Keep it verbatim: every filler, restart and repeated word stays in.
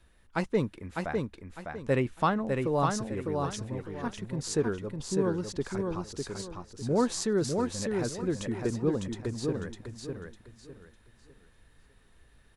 I think, in fact, I think, in fact that a final that a philosophy of religion will have to consider the pluralistic hypothesis more seriously than it has hitherto been willing to consider it.